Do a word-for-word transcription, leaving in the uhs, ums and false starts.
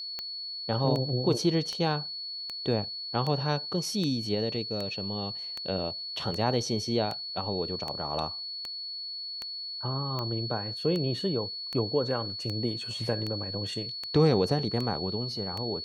然哦后过哦期日期啊，对，然后它更细一节的这个什么呃厂家的信息啊，然后我就找不着了。啊，明白。所以你是有有过这样的经历，就是在那边买东西。对，我在里边买过东西，然后我